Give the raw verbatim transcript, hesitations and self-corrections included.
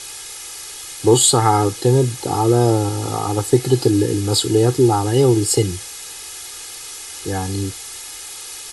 بص، هعتمد على على فكرة ال- المسؤوليات اللي عليا والسن يعني.